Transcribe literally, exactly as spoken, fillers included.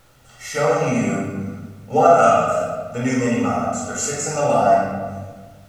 showing you one of the new mini mods. There's six in the line.